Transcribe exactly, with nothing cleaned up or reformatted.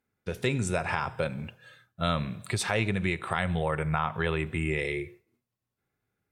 the things that happened. Um, because how are you going to be a crime lord and not really be a